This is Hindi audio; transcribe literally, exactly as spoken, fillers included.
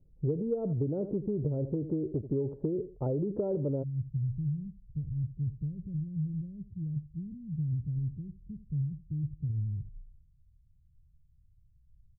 यदि आप बिना किसी ढांचे के उपयोग से आईडी कार्ड बनाना चाहते हैं तो आपको तय करना होगा कि आप पूरी जानकारी को किस तरह पेश करेंगे।